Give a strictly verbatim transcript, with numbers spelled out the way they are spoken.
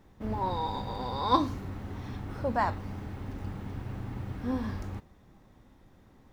หมอคือแบบ